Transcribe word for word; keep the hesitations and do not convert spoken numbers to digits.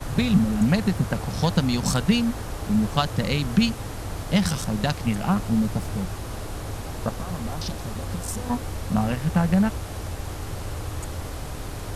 ביל מלמדת את הכוחות המיוחדים, במיוחד תאי B, איך החיידק נראה ומתפקד. בפעם הבאה שהחיידק עושה, מערכת ההגנה